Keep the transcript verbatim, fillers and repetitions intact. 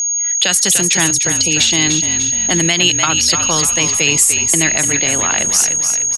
justice in transportation, and the many obstacles they face in their everyday lives.